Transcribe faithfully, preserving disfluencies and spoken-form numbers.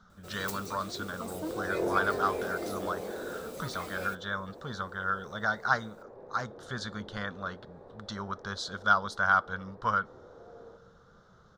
Jalen Brunson and role player lineup out there because I'm like, please don't get hurt, Jalen. Please don't get hurt. Like I, I, I physically can't like deal with this if that was to happen. But